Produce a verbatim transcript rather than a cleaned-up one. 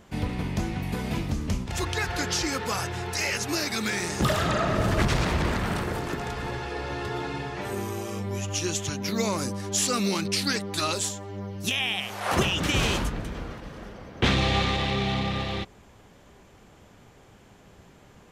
Forget the Cheerbot. There's Mega Man. It was just a drawing. Someone tricked us. Yeah, we did.